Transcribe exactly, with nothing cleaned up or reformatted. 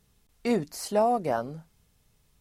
Utslagen.